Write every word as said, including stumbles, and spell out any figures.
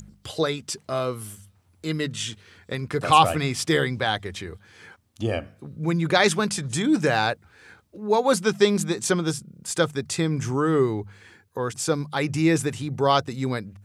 plate of image and cacophony right. staring back at you. Yeah. When you guys went to do that, what was the things that some of the stuff that Tim drew or some ideas that he brought that you went,